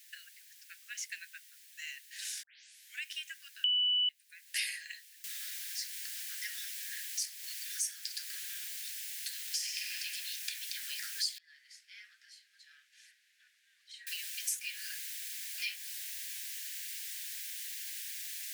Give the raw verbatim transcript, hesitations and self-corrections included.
曲とか詳しくなかったので、俺聞いたことあるとか言ってそっか、でもそっか、コンサートとかももっと積極的に行ってみてもいいかもしれないですね。私もじゃあなんかもう集計を見つけるね。